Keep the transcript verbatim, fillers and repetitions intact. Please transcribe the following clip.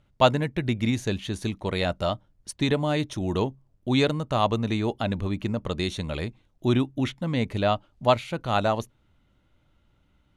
പതിനെട്ട് ഡിഗ്രി സെൽഷ്യസിൽ കുറയാത്ത സ്ഥിരമായ ചൂടോ ഉയർന്ന താപനിലയോ അനുഭവിക്കുന്ന പ്രദേശങ്ങളെ ഒരു ഉഷ്ണമേഖലാ വർഷകാലാവസ്ഥ